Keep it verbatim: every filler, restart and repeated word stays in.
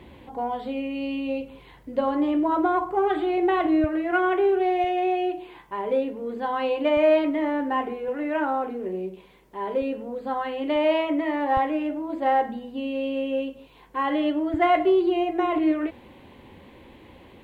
Congé, donnez-moi mon congé, ma lurlure enlurée. Allez-vous-en, Hélène, ma lurlure enlurée. Allez-vous-en, Hélène, allez vous habiller. Allez vous habiller, ma lurlure.